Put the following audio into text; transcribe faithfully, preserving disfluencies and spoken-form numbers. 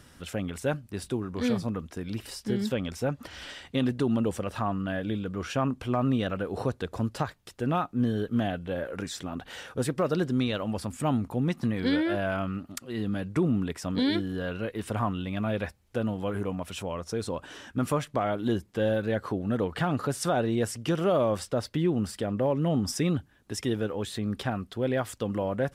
fängelse. Det är storebrorsan mm. som dömt till livstidsfängelse. Mm. Enligt domen då för att han, lillebrorsan, planerade och skötte kontakterna med, med Ryssland. Och jag ska prata lite mer om vad som framkommit nu mm. eh, i och med dom liksom, mm. i, i förhandlingarna i rätten och vad, hur de har försvarat sig och så. Men först bara lite reaktioner då. Kanske Sveriges grövsta spionskandal någonsin. Det skriver Oisin Cantwell i Aftonbladet.